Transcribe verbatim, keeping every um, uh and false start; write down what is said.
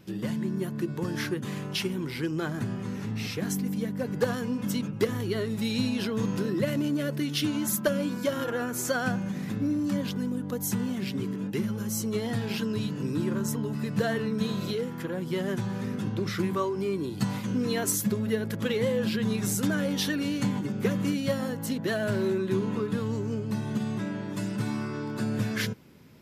Для меня ты больше, чем жена. Счастлив я, когда тебя я вижу. Для меня ты чистая роса. Нежный мой подснежник, белоснежный. Дни разлук и дальние края души волнений не остудят прежних. Знаешь ли, как я тебя люблю.